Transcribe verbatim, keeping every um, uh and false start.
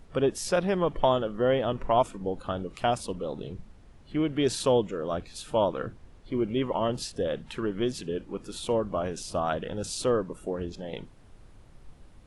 but it set him upon a very unprofitable kind of castle building. He would be a soldier like his father. He would leave Arnstead to revisit it with the sword by his side and a sir before his name.